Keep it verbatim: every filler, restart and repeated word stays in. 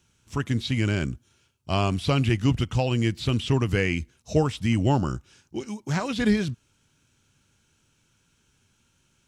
Freaking C N N. Um, Sanjay Gupta calling it some sort of a horse dewormer. How is it his